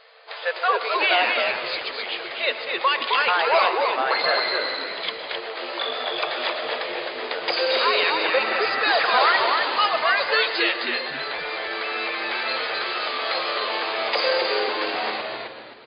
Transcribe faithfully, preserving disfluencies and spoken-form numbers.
Oh, situation. Yes, yes. Much like I activate the spell card. Oliver's Agent.